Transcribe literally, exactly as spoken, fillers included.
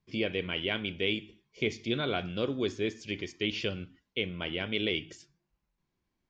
de Miami-Dade gestiona la Northwest Electric Station en Miami Lakes.